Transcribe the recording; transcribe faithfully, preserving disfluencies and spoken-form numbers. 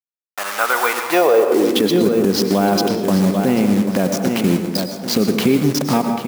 And another way to do it is just with this last final thing, that's the cadence. So the cadence op